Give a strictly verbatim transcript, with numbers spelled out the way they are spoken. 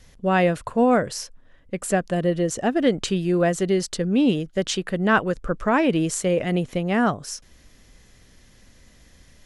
Why, of course, except that it is evident to you as it is to me that she could not with propriety say anything else.